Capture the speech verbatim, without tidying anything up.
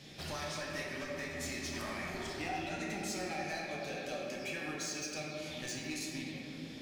Flashlight, they can look, they can see it's dry. Yeah, another concern I had with the, the, the Pure Works system is it used to be